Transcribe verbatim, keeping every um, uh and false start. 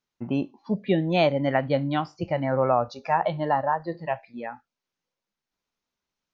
Fu pioniere nella diagnostica neurologica e nella radioterapia.